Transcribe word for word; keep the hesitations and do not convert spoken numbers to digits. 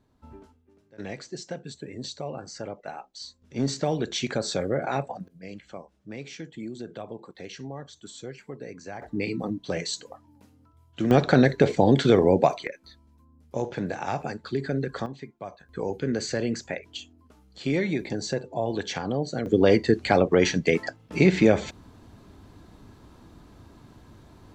The next step is to install and set up the apps. Install the Chica server app on the main phone. Make sure to use the double quotation marks to search for the exact name on Play Store. Do not connect the phone to the robot yet. Open the app and click on the config button to open the settings page. Here you can set all the channels and related calibration data. If you have